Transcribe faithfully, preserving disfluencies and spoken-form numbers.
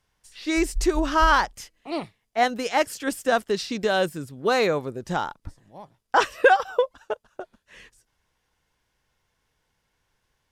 She's too hot. Mm. And the extra stuff that she does is way over the top. Some water. I know.